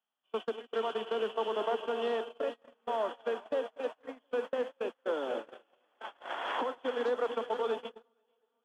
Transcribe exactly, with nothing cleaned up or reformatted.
se priprema da izvede slobodno bacanje, precizno, šezdeset tri šezdeset. Hoće li Rebrača pogoditi